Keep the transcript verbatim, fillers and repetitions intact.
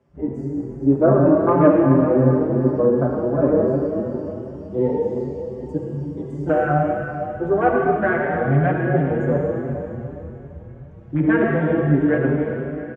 It's developing connection in those types of ways. It's, it's, a, it's uh, there's a lot of different factors. I mean, that's the thing is that we kind of get into these rhythms.